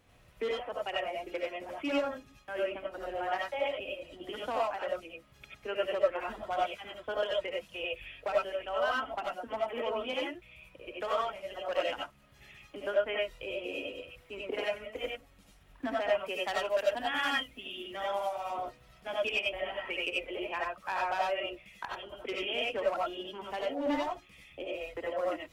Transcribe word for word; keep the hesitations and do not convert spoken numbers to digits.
plazo para la implementación, no dicen cuándo lo van a hacer, eh, incluso a lo que creo que es lo que más nos molesta a nosotros es que cuando innovamos, cuando hacemos algo bien, eh, todos necesitan problemas. Entonces, eh, sinceramente, no sabemos si es algo personal, si no, no tienen ganas de que se les acabe algún privilegio o amiguismos a algunos, eh, pero bueno,